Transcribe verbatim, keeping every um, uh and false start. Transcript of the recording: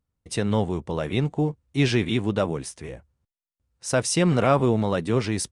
новую половинку и живи в удовольствие. Совсем нравы у молодежи испортились.